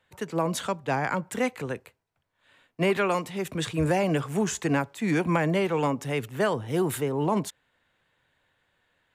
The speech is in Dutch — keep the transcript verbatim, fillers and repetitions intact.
het landschap daar aantrekkelijk. Nederland heeft misschien weinig woeste natuur, maar Nederland heeft wel heel veel land.